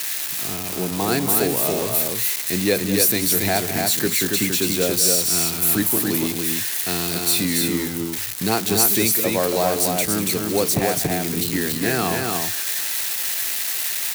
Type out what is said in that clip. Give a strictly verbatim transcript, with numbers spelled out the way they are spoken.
uh, we're mindful, mindful of, of, and yet and these yet things, things are happening. happening. Scripture, Scripture teaches, teaches us uh, frequently, frequently uh, to not just not think, think of our lives in terms of what's happening in the here and now,